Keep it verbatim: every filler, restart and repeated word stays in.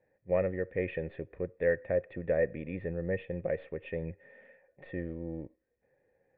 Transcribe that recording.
one of your patients who put their type two diabetes in remission by switching to